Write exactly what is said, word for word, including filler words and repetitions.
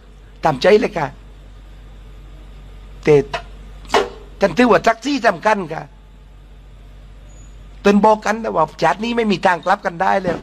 ตามใจเลยค่ะแต่ท่านถือว่าทักซี่สำคัญค่ะตนบอกกันแต่ว่าชาตินี้ไม่มีทางกลับกันได้เลย